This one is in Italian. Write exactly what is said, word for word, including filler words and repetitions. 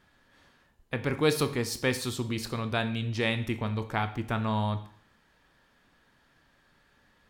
È per questo che spesso subiscono danni ingenti quando capitano